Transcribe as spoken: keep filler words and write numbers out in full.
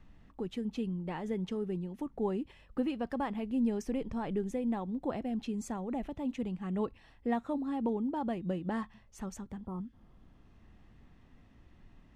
của chương trình đã dần trôi về những phút cuối. Quý vị và các bạn hãy ghi nhớ số điện thoại đường dây nóng của ép em chín sáu Đài Phát thanh Truyền hình Hà Nội là không hai bốn ba bảy bảy ba sáu sáu tám tám.